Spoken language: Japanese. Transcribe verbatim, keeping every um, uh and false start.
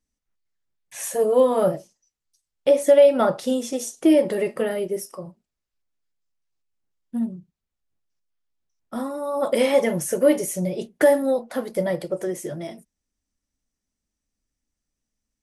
すごい。え、それ今禁止してどれくらいですか？うん。ああ、えー、でもすごいですね。一回も食べてないってことですよね。